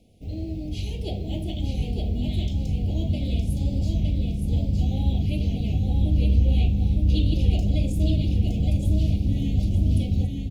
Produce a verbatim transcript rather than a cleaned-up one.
ถ้าเกิดว่าจะเอาถ้าเกิดว่าจะเอาก็เป็นเลเซอร์ก็เป็นเลเซอร์แล้วก็ให้ทายาควบคู่ไปด้วยทีนี้ถ้าเกิดว่าเลเซอร์เนี่ยถ้าเกิดว่าเลเซอร์เนี่ย